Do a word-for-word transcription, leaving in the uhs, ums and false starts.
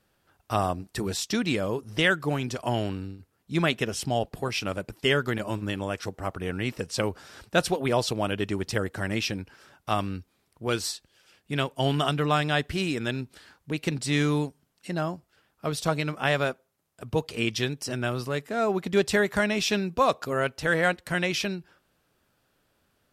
um, to a studio, they're going to own, you might get a small portion of it, but they're going to own the intellectual property underneath it. So that's what we also wanted to do with Terry Carnation, um, was, you know, own the underlying I P. And then we can do, you know, I was talking to, I have a, a book agent, and I was like, oh, we could do a Terry Carnation book or a Terry Carnation